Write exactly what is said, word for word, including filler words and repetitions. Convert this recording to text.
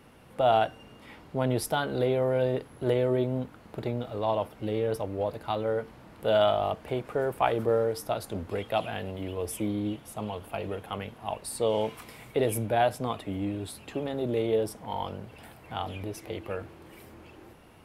But when you start layer, layering, putting a lot of layers of watercolor, the paper fiber starts to break up and you will see some of the fiber coming out. So it is best not to use too many layers on um, this paper.